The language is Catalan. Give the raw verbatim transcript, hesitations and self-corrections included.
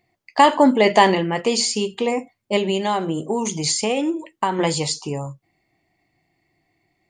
Cal completar en el mateix cicle el binomi ús-disseny amb la gestió.